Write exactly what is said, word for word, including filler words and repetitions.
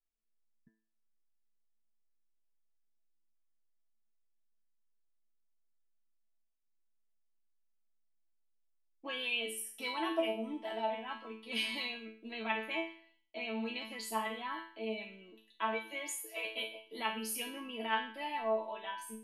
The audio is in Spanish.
Pues qué buena pregunta, la verdad, porque me parece eh, muy necesaria. Eh, a veces eh, eh, la visión de un migrante o, o la